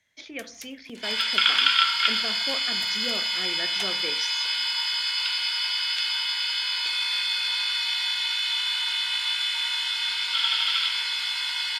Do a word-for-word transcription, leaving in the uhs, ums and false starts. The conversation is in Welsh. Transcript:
Lluosi rhifau cyfan yn fath o adio ailadroddus.